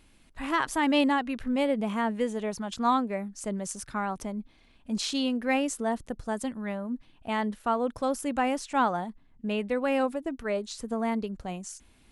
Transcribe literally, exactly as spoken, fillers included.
"Perhaps I may not be permitted to have visitors much longer," said Missus Carleton, and she and Grace left the pleasant room and, followed closely by Estralla, made their way over the bridge to the landing place.